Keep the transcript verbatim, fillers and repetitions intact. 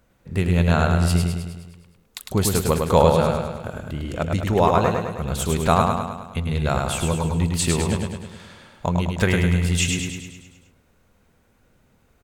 delle analisi. Questo è qualcosa di abituale alla sua età e nella sua condizione. Ogni tre mesi ci